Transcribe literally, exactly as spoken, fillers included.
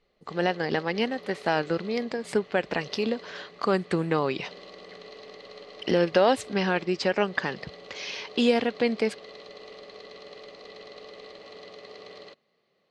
Como a las nueve de la mañana, te estabas durmiendo súper tranquilo con tu novia. Los dos, mejor dicho, roncando. Y de repente